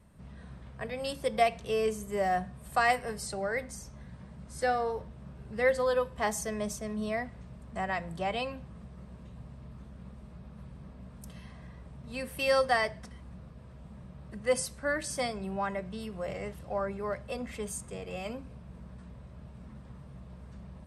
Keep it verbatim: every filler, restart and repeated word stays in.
Underneath the deck is the Five of Swords. So there's a little pessimism here that I'm getting. You feel that this person you want to be with or you're interested in